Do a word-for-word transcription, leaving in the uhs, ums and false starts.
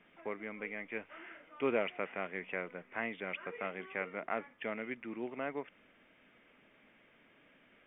بار بیان بگن که دو درصد تغییر کرده، پنج درصد تغییر کرده، از جانبی دروغ نگفت.